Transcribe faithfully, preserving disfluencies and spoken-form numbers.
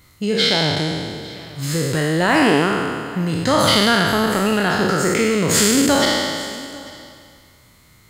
ישבתי, ובלילה, מתוך שינה, נכון, לפעמים אנחנו כזה כאילו נופלים איתו.